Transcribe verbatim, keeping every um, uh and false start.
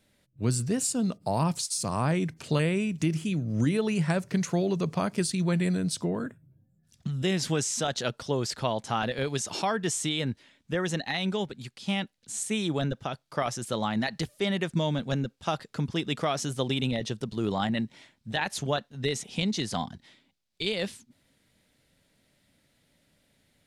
Was this an offside play? Did he really have control of the puck as he went in and scored? This was such a close call, Todd. It was hard to see, and there was an angle, but you can't see when the puck crosses the line. That definitive moment when the puck completely crosses the leading edge of the blue line, and that's what this hinges on. If